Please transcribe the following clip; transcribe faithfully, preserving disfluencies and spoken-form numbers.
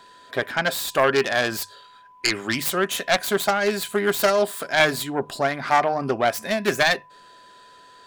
kind of started as a research exercise for yourself as you were playing HODL on the West End. Is that